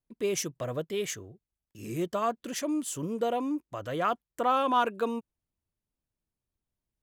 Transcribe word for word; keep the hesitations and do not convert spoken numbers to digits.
समीपेषु पर्वतेषु एतादृशं सुन्दरं पदयात्रामार्गं